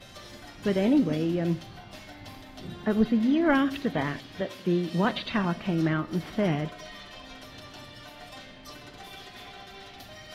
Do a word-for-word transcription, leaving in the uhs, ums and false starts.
But anyway, um, it was a year after that that the Watchtower came out and said,